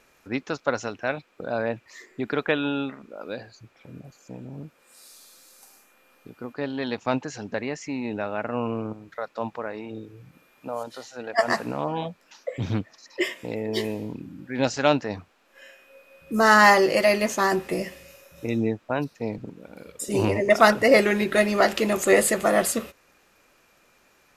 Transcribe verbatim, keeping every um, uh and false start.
Gorditos para saltar. A ver, yo creo que el... A ver, yo creo que el elefante saltaría si le agarra un ratón por ahí. No, entonces el elefante no. eh, rinoceronte. Mal, era elefante. Elefante. Sí, el elefante es el único animal que no puede separar sus